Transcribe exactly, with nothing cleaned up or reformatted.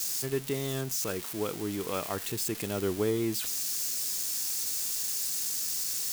to dance? Like, what were you uh, artistic in other ways?